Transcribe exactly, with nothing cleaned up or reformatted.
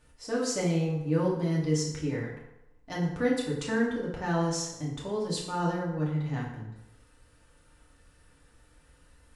So saying, the old man disappeared, and the prince returned to the palace and told his father what had happened.